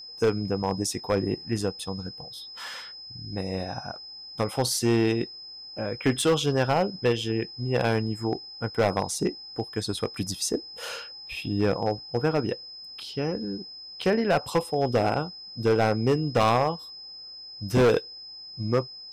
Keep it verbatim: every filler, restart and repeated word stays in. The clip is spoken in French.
de me demander c'est quoi les, les options de réponse. Mais euh, dans le fond, c'est euh, culture générale, mais j'ai mis à un niveau un peu avancé pour que ce soit plus difficile. Puis euh, on, on verra bien. Quelle, quelle est la profondeur de la mine d'or de Mop